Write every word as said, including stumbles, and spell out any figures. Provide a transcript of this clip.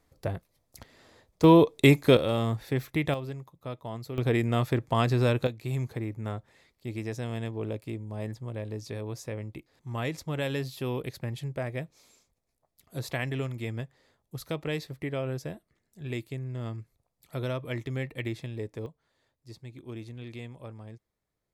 होता है। तो एक फिफ्टी थाउजेंड का कंसोल ख़रीदना, फिर पाँच हज़ार का गेम ख़रीदना, क्योंकि जैसे मैंने बोला कि माइल्स मोरालेस जो है वो सेवेंटी माइल्स मोरालेस जो एक्सपेंशन पैक है, स्टैंड अलोन गेम है, उसका प्राइस फिफ्टी डॉलर्स है। लेकिन अगर आप अल्टीमेट एडिशन लेते हो जिसमें कि ओरिजिनल गेम और माइल्स